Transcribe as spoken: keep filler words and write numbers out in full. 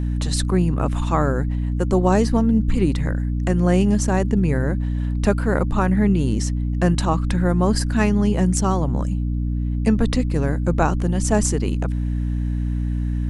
to scream of horror that the wise woman pitied her, and laying aside the mirror, took her upon her knees and talked to her most kindly and solemnly, in particular about the necessity of